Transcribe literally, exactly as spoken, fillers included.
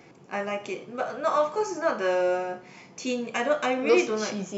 I like it but no of course it's not the teen I don't I really don't like